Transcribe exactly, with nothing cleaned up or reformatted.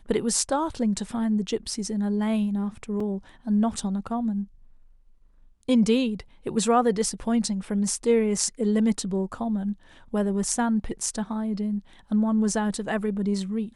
but it was startling to find the gypsies in a lane after all, and not on a common. Indeed, it was rather disappointing for a mysterious, illimitable common, where there were sandpits to hide in, and one was out of everybody's reach.